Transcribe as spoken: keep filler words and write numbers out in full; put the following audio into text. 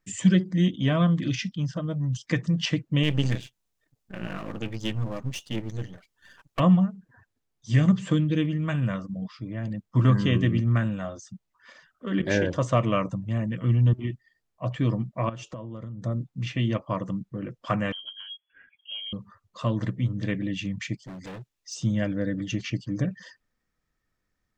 sürekli yanan bir ışık insanların dikkatini çekmeyebilir. Ee, orada bir gemi varmış diyebilirler. Ama yanıp söndürebilmen lazım o ışığı. Yani bloke Hmm, edebilmen lazım. Öyle bir şey evet. tasarlardım. Yani önüne bir atıyorum ağaç dallarından bir şey yapardım. Böyle panel kaldırıp indirebileceğim şekilde, sinyal verebilecek şekilde.